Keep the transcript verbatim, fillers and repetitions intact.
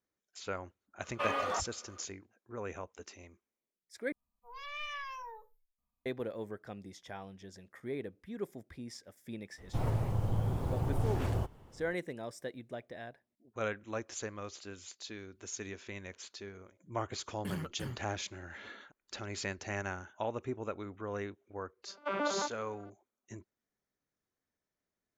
So I think that consistency really helped the team. It's great able to overcome these challenges and create a beautiful piece of Phoenix history. But before we go, is there anything else that you'd like to add? What I'd like to say most is to the city of Phoenix, to Marcus Coleman, Jim Tashner, Tony Santana, all the people that we really worked so